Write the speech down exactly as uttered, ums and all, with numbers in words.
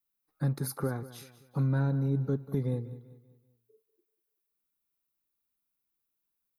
And to scratch, a man need but begin.